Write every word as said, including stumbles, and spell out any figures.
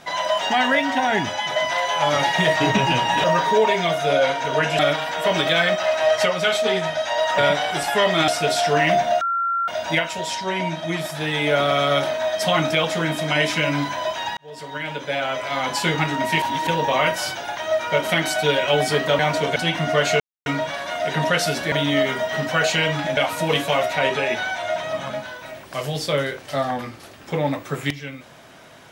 My ringtone! Uh, a recording of the, the original uh, from the game. So it was actually, uh, it's from uh, the stream. The actual stream with the uh, time delta information was around about uh, two hundred fifty kilobytes. But thanks to L Z W down to a decompression, it compresses W compression in about forty-five K B. Um, I've also um, put on a provision